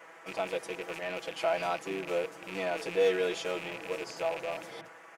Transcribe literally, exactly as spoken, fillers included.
Sometimes I take it for granted, which I try not to, but, you know, today really showed me what this is all about.